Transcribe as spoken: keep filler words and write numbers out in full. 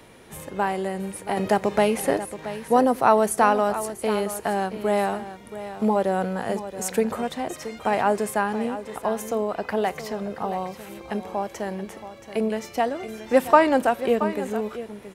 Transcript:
Violins and double basses. One of our starlords is a rare modern uh, string quartet by Aldesani, also a collection of important English cellos. Wir freuen uns auf Ihren Besuch.